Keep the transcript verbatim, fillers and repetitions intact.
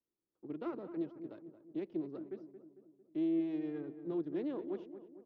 Он говорит: "Да, да, конечно, кидай". Я кинул запись, и, на удивление, очень